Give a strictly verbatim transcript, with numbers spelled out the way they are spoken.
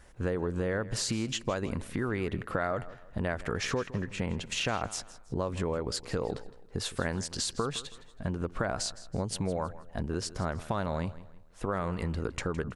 They were there, besieged by the infuriated crowd, and after a short interchange of shots, Lovejoy was killed. His friends dispersed, and the press, once more, and this time finally, thrown into the turbid